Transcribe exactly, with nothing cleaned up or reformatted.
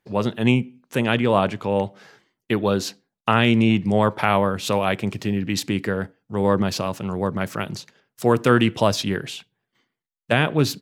It wasn't anything ideological. It was, I need more power so I can continue to be speaker, reward myself and reward my friends for thirty plus years. That was